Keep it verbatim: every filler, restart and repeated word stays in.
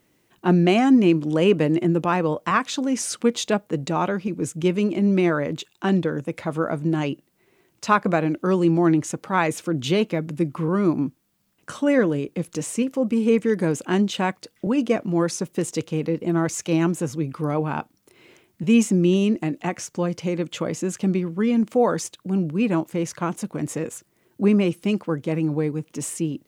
A man named Laban in the Bible actually switched up the daughter he was giving in marriage under the cover of night. Talk about an early morning surprise for Jacob, the groom. Clearly, if deceitful behavior goes unchecked, we get more sophisticated in our scams as we grow up. These mean and exploitative choices can be reinforced when we don't face consequences. We may think we're getting away with deceit,